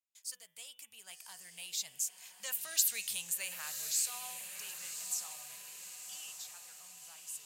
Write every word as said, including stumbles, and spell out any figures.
so that they could be like other nations. The first three kings they had were Saul, David, and Solomon.